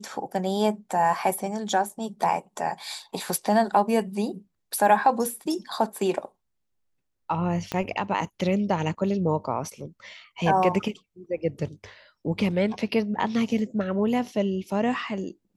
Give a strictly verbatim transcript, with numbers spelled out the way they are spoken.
في أغنية حسين الجسمي بتاعت الفستان الأبيض دي. بصراحة بصي خطيرة. اه، فجأة بقت ترند على كل المواقع اصلا. هي بجد اه. كانت لذيذة جدا. وكمان فكرة بقى انها كانت معمولة في الفرح ال-